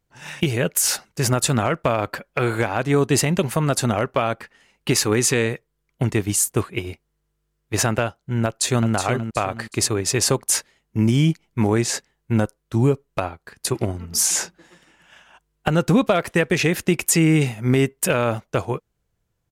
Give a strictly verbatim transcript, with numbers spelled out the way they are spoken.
Ihr hört das Nationalpark Radio, die Sendung vom Nationalpark Gesäuse, und ihr wisst doch eh, wir sind der Nationalpark Gesäuse. Sagt's niemals Naturpark zu uns. Ein Naturpark, der beschäftigt sich mit äh, der Ho-